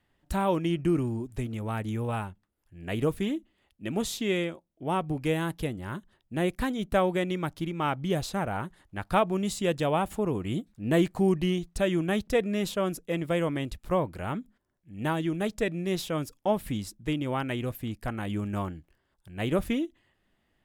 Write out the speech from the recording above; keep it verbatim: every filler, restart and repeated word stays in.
Taũni nduru thĩinĩ wa riũa. Nairobi nĩ mũciĩ wa mbunge ya Kenya na ĩkanyita ũgeni makiri ma biacara na kambuni cia nja wa bũrũri na ikundi ta United Nations Environment Program na United Nations Office thĩinĩ wa Nairobi kana U N O N. Nairobi